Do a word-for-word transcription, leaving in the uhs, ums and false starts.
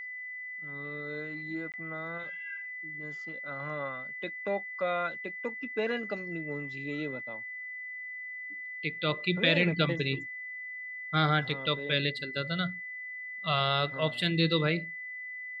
ये अपना जैसे हाँ टिकटॉक का टिकटॉक की पेरेंट कंपनी कौन सी है ये बताओ। टिकटॉक की पेरेंट कंपनी, हाँ हाँ टिकटॉक पहले चलता था ना। ऑप्शन दे दो भाई।